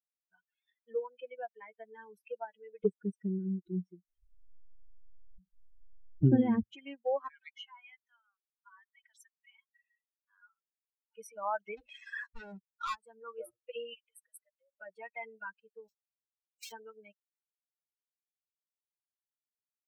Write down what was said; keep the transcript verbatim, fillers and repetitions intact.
Loan के लिए भी अप्लाई करना है, उसके बारे में भी डिस्कस करना है तुमसे। पर एक्चुअली वो हम लोग शायद बाद में कर सकते हैं किसी और दिन। आज हम लोग इस पे डिस्कस करते हैं बजट एंड बाकी तो हम लोग नेक्स्ट